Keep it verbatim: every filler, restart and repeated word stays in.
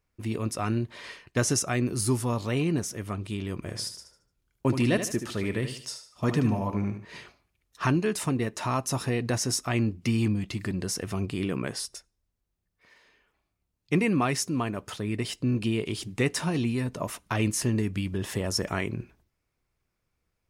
wir uns an, dass es ein souveränes Evangelium ist. Und die letzte Predigt, heute Morgen, handelt von der Tatsache, dass es ein demütigendes Evangelium ist. In den meisten meiner Predigten gehe ich detailliert auf einzelne Bibelverse ein.